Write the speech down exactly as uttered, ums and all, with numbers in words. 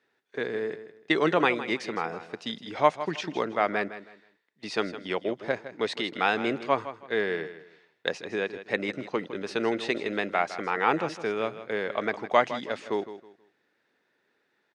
Øh, det undrer mig egentlig ikke så meget, fordi i hofkulturen var man, ligesom i Europa, måske meget mindre, øh, hvad hedder det, panettenkrynet med sådan nogle ting, end man var så mange andre steder, øh, og man kunne godt lide at få